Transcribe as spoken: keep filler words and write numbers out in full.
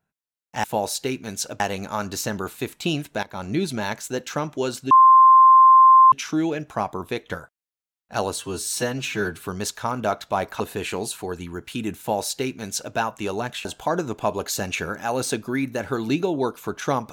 false statements, adding on December fifteenth back on Newsmax that Trump was the true and proper victor. Ellis was censured for misconduct by officials for the repeated false statements about the election. As part of the public censure, Ellis agreed that her legal work for Trump